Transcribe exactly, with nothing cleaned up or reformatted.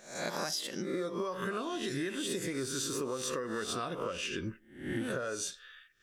a question. Uh, well, chronology, the interesting thing is this is the one story where it's not a question, because